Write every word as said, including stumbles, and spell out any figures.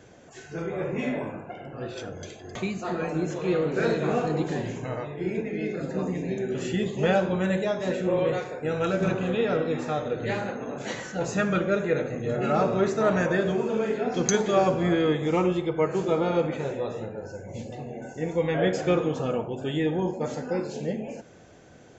Sheet मैं आपको मैंने क्या किया शुरू में, यहाँ अलग रखेंगे और एक साथ रखेंगे, असेंबल करके रखेंगे। अगर आपको इस तरह मैं दे दूँ तो फिर तो आप यूरोलॉजी के पार्ट टू का वह भी शायद पास नहीं कर सकें। इनको मैं मिक्स कर दूँ सारों को, तो ये वो कर सकता है जिसने